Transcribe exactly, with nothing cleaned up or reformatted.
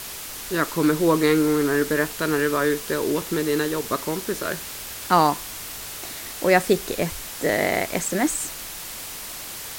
Jag kommer ihåg en gång när du berättade när du var ute och åt med dina jobbarkompisar. Ja. Och jag fick ett eh, sms